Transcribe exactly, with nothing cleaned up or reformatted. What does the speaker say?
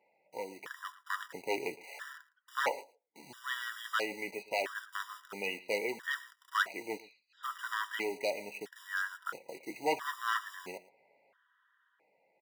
and completely made me decide for me. So it, it was still getting the shit, which was yeah.